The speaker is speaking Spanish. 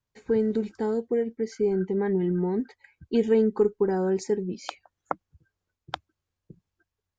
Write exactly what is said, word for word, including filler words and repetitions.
Fue indultado por el presidente Manuel Montt y reincorporado al servicio.